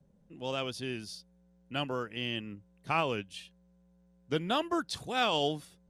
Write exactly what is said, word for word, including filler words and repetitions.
Well, that was his number in college. The number twelve